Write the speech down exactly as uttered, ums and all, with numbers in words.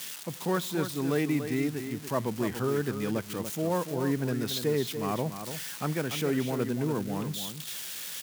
Of course, there's the Lady D that you've probably heard in the Electro four or even in the stage model. I'm going to show you one of the newer ones.